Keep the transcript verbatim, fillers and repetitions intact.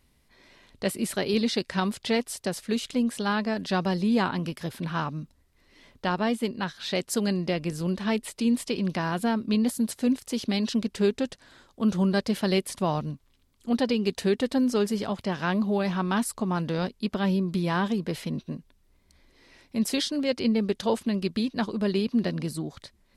dass israelische Kampfjets das Flüchtlingslager Jabalia angegriffen haben. Dabei sind nach Schätzungen der Gesundheitsdienste in Gaza mindestens fünfzig Menschen getötet und Hunderte verletzt worden. Unter den Getöteten soll sich auch der ranghohe Hamas-Kommandeur Ibrahim Biari befinden. Inzwischen wird in dem betroffenen Gebiet nach Überlebenden gesucht.